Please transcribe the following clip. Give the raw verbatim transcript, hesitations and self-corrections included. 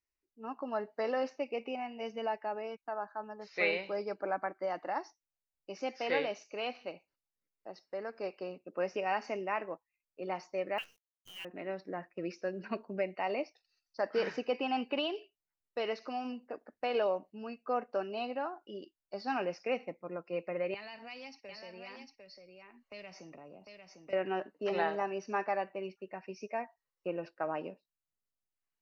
¿no? Como el pelo este que tienen desde la cabeza bajándoles por el Sí, cuello, por la parte de atrás, ese pelo sí. les crece, o sea, es pelo que, que, que puedes llegar a ser largo. Y las cebras, al menos las que he visto en documentales, o sea, tie- sí que tienen crin, pero es como un c- pelo muy corto, negro, y eso no les crece, por lo que perderían las rayas, pero serían cebras sin rayas. Pero no tienen la Claro. misma característica física que los caballos.